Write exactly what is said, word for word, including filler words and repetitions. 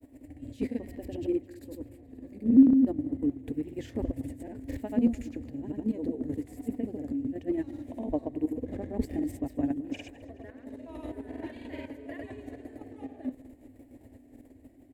Ciche powtarzanie tekstów gmin domu kultury w Wierzchowcach trwa już przygotowanie do uroczystego zakończenia obchodów roku Stanisława Mszy.